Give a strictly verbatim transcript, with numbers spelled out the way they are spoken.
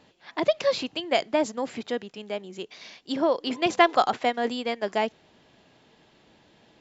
I think cause she think that there's no future between them is it 以后 if next time got a family then the guy